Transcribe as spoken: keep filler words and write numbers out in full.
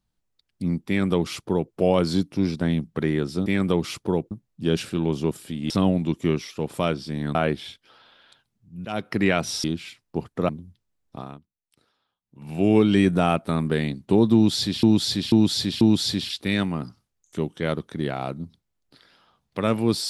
entenda os propósitos da empresa, entenda os propósitos e as filosofias são do que eu estou fazendo, da criação por trás, tá? Vou lhe dar também todo o, o, o, o sistema que eu quero criado para você